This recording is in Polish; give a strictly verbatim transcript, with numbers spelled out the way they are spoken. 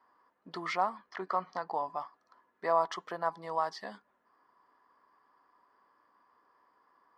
Duża, trójkątna głowa, biała czupryna w nieładzie,